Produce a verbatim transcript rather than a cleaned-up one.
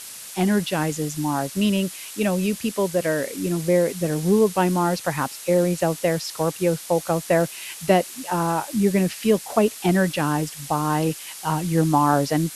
energizes Mars, meaning, you know, you people that are, you know, very, that are ruled by Mars, perhaps Aries out there, Scorpio folk out there, that uh, you're going to feel quite energized by uh, your Mars. And